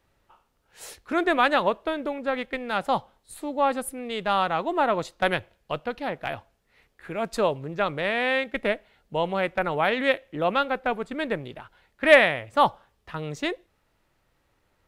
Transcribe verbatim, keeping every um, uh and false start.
그런데 만약 어떤 동작이 끝나서 수고하셨습니다 라고 말하고 싶다면 어떻게 할까요? 그렇죠. 문장 맨 끝에 뭐뭐 했다는 완료에 러만 갖다 붙이면 됩니다. 그래서 당신